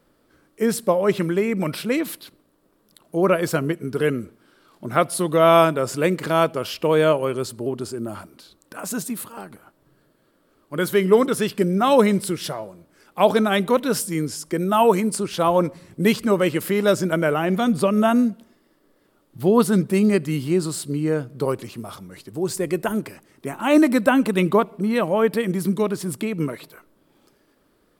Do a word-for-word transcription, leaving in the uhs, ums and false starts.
ist bei euch im Leben und schläft oder ist er mittendrin und hat sogar das Lenkrad, das Steuer eures Brotes in der Hand? Das ist die Frage. Und deswegen lohnt es sich, genau hinzuschauen, auch in einen Gottesdienst genau hinzuschauen, nicht nur welche Fehler sind an der Leinwand, sondern wo sind Dinge, die Jesus mir deutlich machen möchte? Wo ist der Gedanke? Der eine Gedanke, den Gott mir heute in diesem Gottesdienst geben möchte.